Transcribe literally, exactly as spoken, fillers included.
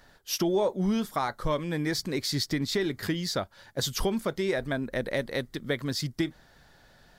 store udefra kommende, næsten eksistentielle kriser, altså trumfer det, at man, at, at, at hvad kan man sige, det